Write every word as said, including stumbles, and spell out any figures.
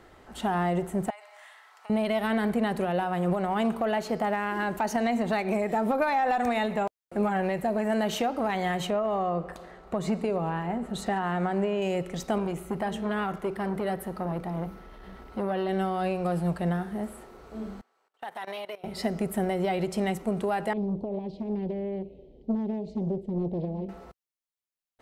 Osa, eritzen zait, niregan antinaturala, baina, bueno, hain kolaxetara pasan naiz, osa, que tampoco voy a hablar muy alto. Bueno, netzako izan da xok, baina xok positiboa, ez? Osea, eman dit kriston bizitasuna hortik antiratzeko baita ere. Igual leheno egingo ez nukena, ez? Eta nire sentitzen dut, ja, iritsi naiz puntu batean, kolaxan ere nire sentitzen dut ere bai.